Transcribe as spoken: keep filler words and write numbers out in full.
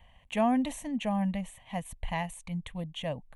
Jaundice and jaundice has passed into a joke.